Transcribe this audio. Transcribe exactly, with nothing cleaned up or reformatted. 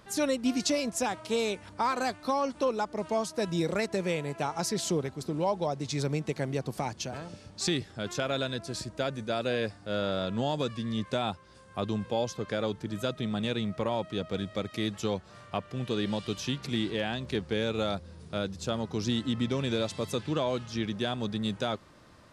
Di Vicenza che ha raccolto la proposta di Rete Veneta. Assessore, questo luogo ha decisamente cambiato faccia? Eh? Sì, c'era la necessità di dare eh, nuova dignità ad un posto che era utilizzato in maniera impropria per il parcheggio appunto dei motocicli e anche per eh, diciamo così i bidoni della spazzatura. Oggi ridiamo dignità